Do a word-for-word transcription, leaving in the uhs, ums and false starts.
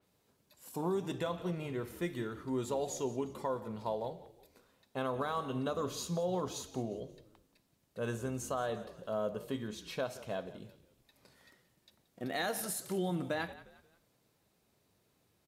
through the dumpling eater figure, who is also wood carved and hollow, and around another smaller spool that is inside uh, the figure's chest cavity. And as the spool in the back